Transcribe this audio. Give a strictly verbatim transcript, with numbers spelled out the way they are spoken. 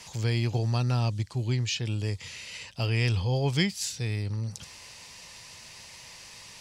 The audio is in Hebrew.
ורומן הביקורים של אריאל הורוביץ.